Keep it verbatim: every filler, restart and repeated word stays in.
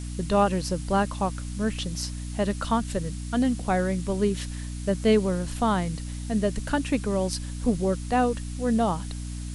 The daughters of Black Hawk merchants had a confident, uninquiring belief that they were refined, and that the country girls who worked out were not.